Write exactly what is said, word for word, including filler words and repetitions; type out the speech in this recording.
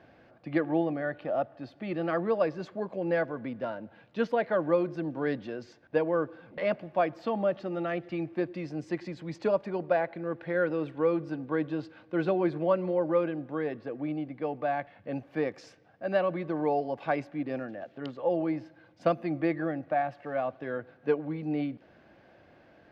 to get rural America up to speed. And I realize this work will never be done. Just like our roads and bridges that were amplified so much in the nineteen fifties and sixties, we still have to go back and repair those roads and bridges. There's always one more road and bridge that we need to go back and fix. And that'll be the role of high-speed internet. There's always something bigger and faster out there that we need.